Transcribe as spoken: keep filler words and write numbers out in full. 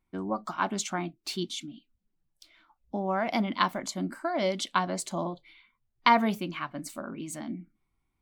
what God was trying to teach me. Or in an effort to encourage, I was told, everything happens for a reason.